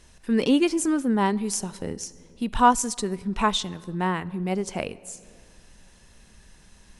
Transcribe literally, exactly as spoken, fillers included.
From the egotism of the man who suffers, he passes to the compassion of the man who meditates.